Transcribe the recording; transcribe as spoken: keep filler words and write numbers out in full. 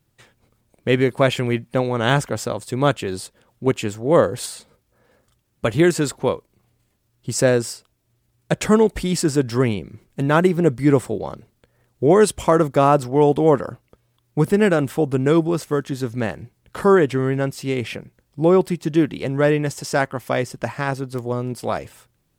Maybe a question we don't want to ask ourselves too much is, which is worse? But here's his quote. He says, "Eternal peace is a dream, and not even a beautiful one. War is part of God's world order. Within it unfold the noblest virtues of men, courage and renunciation, loyalty to duty, and readiness to sacrifice at the hazards of one's life.